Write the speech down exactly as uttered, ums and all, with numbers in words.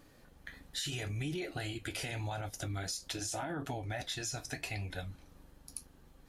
She immediately became one of the most desirable matches of the kingdom.